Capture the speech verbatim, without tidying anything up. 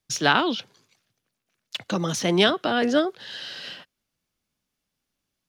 large, comme enseignant, par exemple.